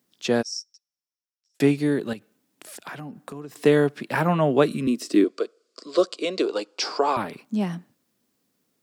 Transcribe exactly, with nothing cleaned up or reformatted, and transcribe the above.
just figure, like, I don't go to therapy. I don't know what you need to do, but look into it. Like, try. Yeah.